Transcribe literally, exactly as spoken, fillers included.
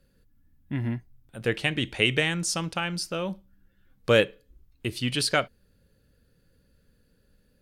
Mm-hmm. There can be pay bans sometimes, though. But if you just got